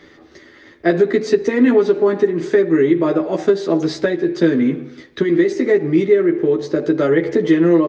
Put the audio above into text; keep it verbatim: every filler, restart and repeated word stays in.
Advocate Setene was appointed in February by the Office of the State Attorney to investigate media reports that the Director General